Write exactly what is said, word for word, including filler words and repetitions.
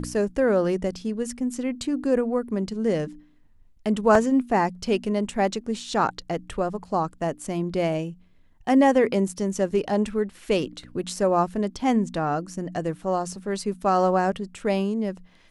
so thoroughly that he was considered too good a workman to live, and was in fact taken and tragically shot at twelve o'clock that same day, another instance of the untoward fate which so often attends dogs and other philosophers who follow out a train of